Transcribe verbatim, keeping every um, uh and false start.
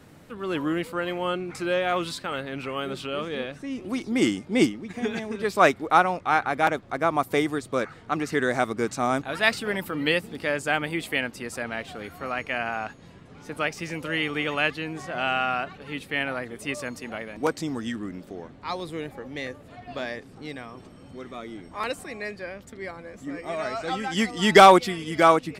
I wasn't really rooting for anyone today. I was just kind of enjoying the show. Yeah. See, we, me, me, we came in. We just like I don't. I, I got a, I got my favorites, but I'm just here to have a good time. I was actually rooting for Myth because I'm a huge fan of T S M actually. For like uh, since like season three League of Legends, uh, a huge fan of like the T S M team back then. What team were you rooting for? I was rooting for Myth, but you know. What about you? Honestly, Ninja. To be honest. You, like, all right. Know, so you, you, you got what you you got what you.